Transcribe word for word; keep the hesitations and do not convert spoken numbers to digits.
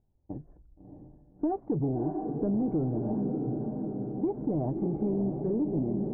First of all, the middle layer. This layer contains the lignin